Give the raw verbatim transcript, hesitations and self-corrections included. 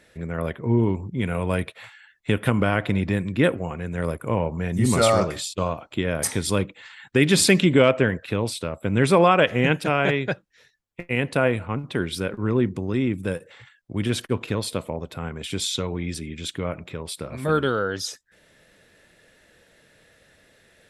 And they're like, oh, you know, like he'll come back and he didn't get one. And they're like, oh man, you, you must suck. really suck. Yeah. Cause like they just think you go out there and kill stuff. And there's a lot of anti, anti hunters that really believe that we just go kill stuff all the time. It's just so easy. You just go out and kill stuff. Murderers.